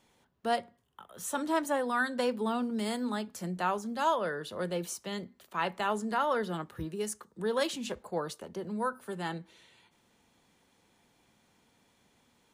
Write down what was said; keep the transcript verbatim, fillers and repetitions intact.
But sometimes I learned they've loaned men like ten thousand dollars, or they've spent five thousand dollars on a previous relationship course that didn't work for them.